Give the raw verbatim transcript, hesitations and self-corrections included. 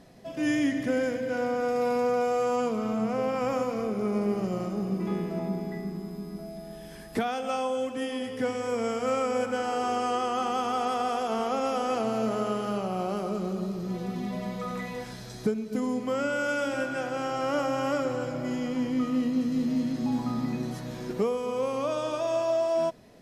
Kalau dikenal tentu menangis. Oh.